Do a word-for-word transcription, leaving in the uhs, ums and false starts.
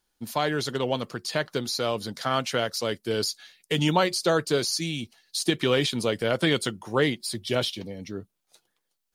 And fighters are going to want to protect themselves in contracts like this. And you might start to see stipulations like that. I think that's a great suggestion, Andrew.